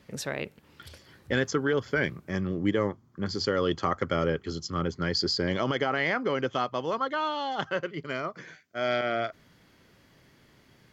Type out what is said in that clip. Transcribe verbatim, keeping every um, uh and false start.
things, right? And it's a real thing. And we don't necessarily talk about it because it's not as nice as saying, oh, my God, I am going to Thought Bubble. Oh, my God, you know. Uh,